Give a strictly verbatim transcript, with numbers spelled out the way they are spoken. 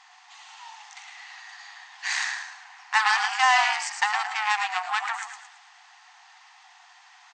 I love you guys. I hope you're having a wonderful